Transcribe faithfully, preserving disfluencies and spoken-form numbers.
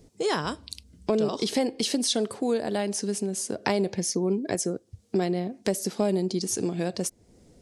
Ja, und doch. ich fänd, ich finde es schon cool, allein zu wissen, dass so eine Person, also meine beste Freundin, die das immer hört, dass